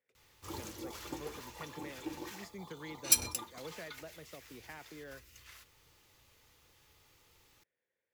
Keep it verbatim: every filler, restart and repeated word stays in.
like most of the Ten Commandments. Listening to read them, I think I wish I'd let myself be happier.